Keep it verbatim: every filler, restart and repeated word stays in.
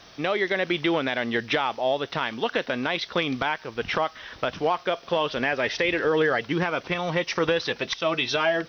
know you're going to be doing that on your job all the time. Look at the nice clean back of the truck. Let's walk up close, and as I stated earlier, I do have a panel hitch for this if it's so desired.